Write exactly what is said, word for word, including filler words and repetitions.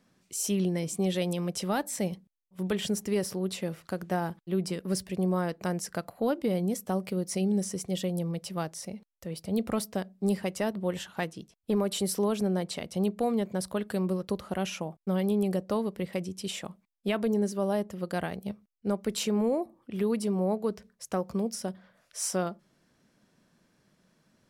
сильное снижение мотивации. В большинстве случаев, когда люди воспринимают танцы как хобби, они сталкиваются именно со снижением мотивации. То есть они просто не хотят больше ходить. Им очень сложно начать. Они помнят, насколько им было тут хорошо, но они не готовы приходить еще. Я бы не назвала это выгоранием. Но почему люди могут столкнуться с